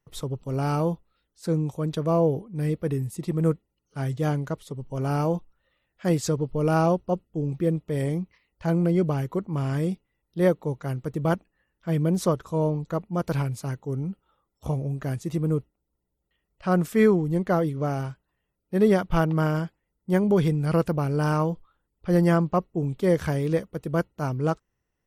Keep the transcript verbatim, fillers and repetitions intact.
สปป.ลาวซึ่งควรจะเว้าในประเด็นสิทธิมนุษย์หลายอย่างกับสปป.ลาวให้สปป.ลาวปรับปรุงเปลี่ยนแปลงทั้งนโยบายกฎหมายและก็การปฏิบัติให้มันสอดคล้องกับมาตรฐานสากลขององค์การสิทธิมนุษย์ท่านฟิลยังกล่าวอีกว่าในระยะผ่านมายังบ่เห็นรัฐบาลลาวพยายามปรับปรุงแก้ไขและปฏิบัติตามหลัก